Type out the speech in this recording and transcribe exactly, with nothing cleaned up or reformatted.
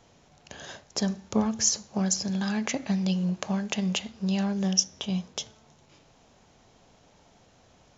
The box was large and important near the street.